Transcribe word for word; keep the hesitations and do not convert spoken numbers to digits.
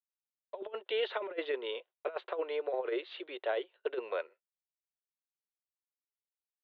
अवन्ती साम्रायजोनि राजथावनि महरै सिबिथाय होदोंमोन।